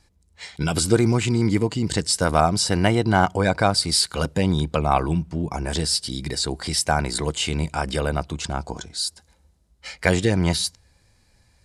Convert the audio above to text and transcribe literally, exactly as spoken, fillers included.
Navzdory možným divokým představám se nejedná o jakási sklepení plná lumpů a neřestí, kde jsou chystány zločiny a dělena tučná kořist. Každé město